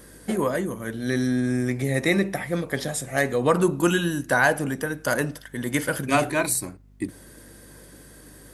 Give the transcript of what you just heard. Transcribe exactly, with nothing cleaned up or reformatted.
ايوه ايوه، الجهتين التحكيم ما كانش احسن حاجه، وبرده الجول التعادل اللي تالت بتاع انتر اللي جه في اخر ده دقيقه. كارثه.